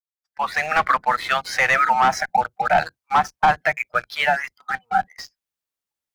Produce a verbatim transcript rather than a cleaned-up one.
poseen una proporción cerebro-masa corporal más alta que cualquiera de estos animales.